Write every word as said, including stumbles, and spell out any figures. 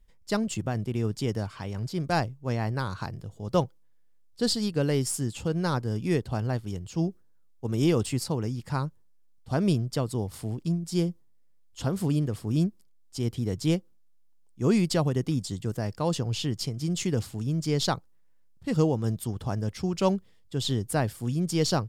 将举办第六届的海洋敬拜为爱呐喊的活动。这是一个类似春吶的乐团 live 演出，我们也有去凑了一咖，团名叫做福音街，传福音的福音，阶梯的阶。由于教会的地址就在高雄市前金区的福音街上，配合我们组团的初衷，就是在福音街上